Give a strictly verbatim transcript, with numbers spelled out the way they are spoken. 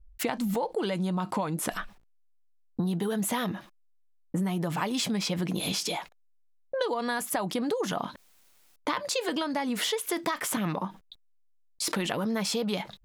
Świat w ogóle nie ma końca. Nie byłem sam. Znajdowaliśmy się w gnieździe. Było nas całkiem dużo. Tamci wyglądali wszyscy tak samo. Spojrzałem na siebie